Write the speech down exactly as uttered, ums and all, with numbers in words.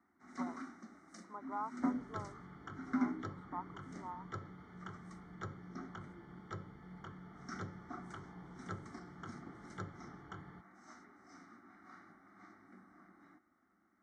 My glass runs low, now it sparkles and laughs.